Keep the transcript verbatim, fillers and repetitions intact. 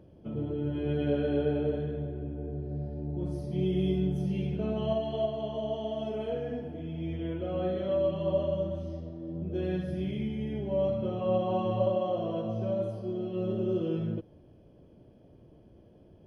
Cu sfinții care vin la Iași de ziua ta cea sfântă.